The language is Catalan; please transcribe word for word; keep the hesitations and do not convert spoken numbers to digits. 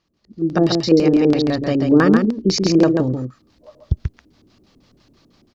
Va ser a més de Taiwan i Singapur.